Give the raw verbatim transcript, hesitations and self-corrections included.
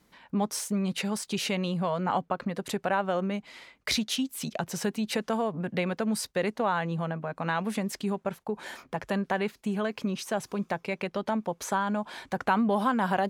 moc něčeho stišeného, naopak mě to připadá velmi křičící. A co se týče toho, dejme tomu spirituálního nebo jako náboženského prvku, tak ten tady v téhle knížce, aspoň tak, jak je to tam popsáno, tak tam Boha nahradil